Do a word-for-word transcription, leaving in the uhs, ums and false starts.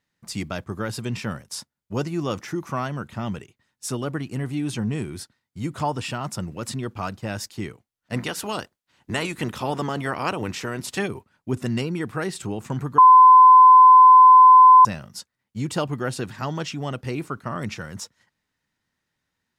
To you by Progressive Insurance. Whether you love true crime or comedy, celebrity interviews or news, you call the shots on what's in your podcast queue. And guess what? Now you can call them on your auto insurance too with the Name Your Price tool from Progressive Sounds. You tell Progressive how much you want to pay for car insurance,